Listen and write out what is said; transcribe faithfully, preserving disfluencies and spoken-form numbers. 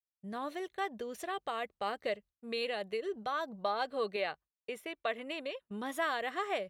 Novel का दूसरा part पाकर मेरा दिल बाग बाग हो गया। इसे पढ़ने में मज़ा आ रहा है।